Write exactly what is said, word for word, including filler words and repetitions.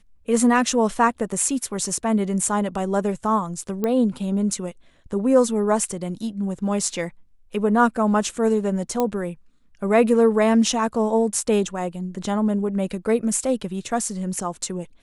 It is an actual fact that the seats were suspended inside it by leather thongs. The rain came into it. The wheels were rusted and eaten with moisture. It would not go much further than the Tilbury, a regular ramshackle old stage wagon. The gentleman would make a great mistake if he trusted himself to it.